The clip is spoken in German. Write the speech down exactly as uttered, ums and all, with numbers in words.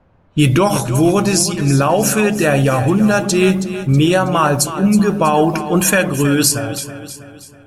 Jedoch wurde sie im Laufe der Jahrhunderte mehrmals umgebaut und vergrößert.